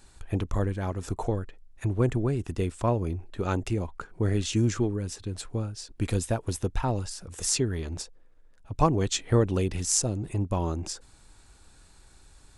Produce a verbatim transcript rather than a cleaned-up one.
and departed out of the court, and went away the day following to Antioch, where his usual residence was, because that was the palace of the Syrians, upon which Herod laid his son in bonds.